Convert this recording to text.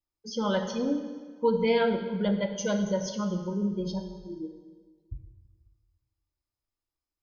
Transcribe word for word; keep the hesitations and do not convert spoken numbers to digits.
Question latine. Posèrent le problème d'actualisation des volumes déjà publiés.